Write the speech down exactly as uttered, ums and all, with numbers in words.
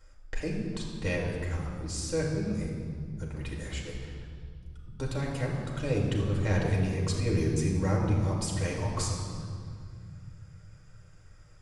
Paint dairy cows, certainly, admitted Ashley, but I cannot claim to have had any experience in rounding up stray oxen.